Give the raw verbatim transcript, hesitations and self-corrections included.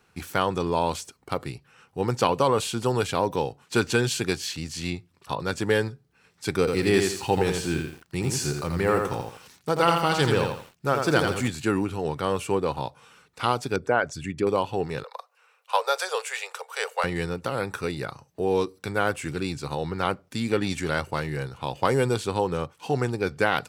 We found the lost puppy. 我们找到了失踪的小狗，这真是个奇迹。好，那这边这个 it is 后面是名词 a miracle。那大家发现没有？那这两个句子就如同我刚刚说的哈，它这个 that 子句丢到后面了嘛。好，那这种句型可不可以还原呢？当然可以啊。我跟大家举个例子哈，我们拿第一个例句来还原。好，还原的时候呢，后面那个 that